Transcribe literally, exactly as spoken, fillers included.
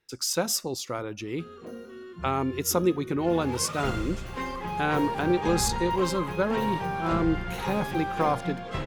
successful strategy. Um, it's something we can all understand, um, and it was it was a very um, carefully crafted